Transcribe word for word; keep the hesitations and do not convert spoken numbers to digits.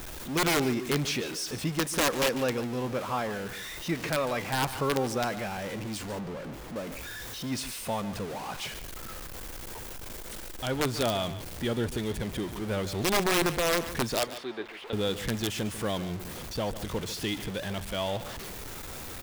literally inches. If he gets that right leg a little bit higher, he kind of like half hurdles that guy, and he's rumbling. Like, he's fun to watch. I was, um, the other thing with him too that I was a little worried about, because obviously the, the transition from South Dakota State to the N F L,